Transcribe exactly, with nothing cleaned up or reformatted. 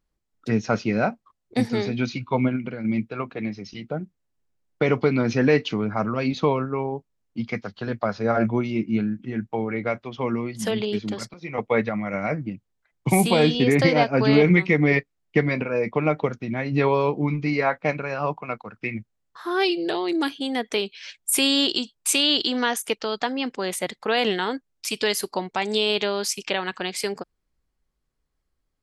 de saciedad. Entonces Ujú. ellos sí comen realmente lo que necesitan, pero pues no es el hecho, dejarlo ahí solo y que tal que le pase algo y, y el, y el pobre gato solo y, y pues un Solitos. gato si no puede llamar a alguien. ¿Cómo puede Sí, decir, estoy "Eh, de a- ayúdenme acuerdo. que me, que me enredé con la cortina y llevo un día acá enredado con la cortina"? Ay, no, imagínate. Sí, y sí, y más que todo también puede ser cruel, ¿no? Si tú eres su compañero, si crea una conexión